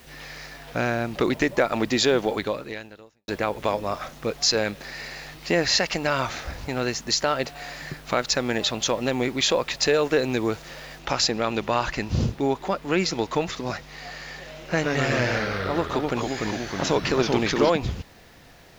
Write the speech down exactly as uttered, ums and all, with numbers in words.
Um, but we did that, and we deserved what we got at the end. I don't think there's a doubt about that. But um, yeah, second half, you know, they, they started five, ten minutes on top, and then we, we sort of curtailed it, and they were passing round the back, and we were quite reasonable, comfortably. Then uh, I look up, and I thought Killer's done his groin.